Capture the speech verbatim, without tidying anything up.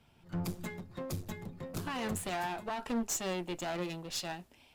Hi, I'm Sarah. Welcome to the Daily English Show.